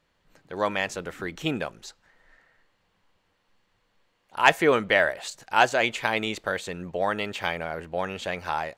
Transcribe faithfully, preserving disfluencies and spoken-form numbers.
The Romance of the Three Kingdoms. I feel embarrassed. As a Chinese person born in China, I was born in Shanghai,